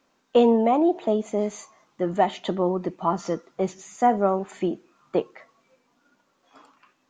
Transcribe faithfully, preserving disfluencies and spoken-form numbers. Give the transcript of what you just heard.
In many places, the vegetable deposit is several feet thick.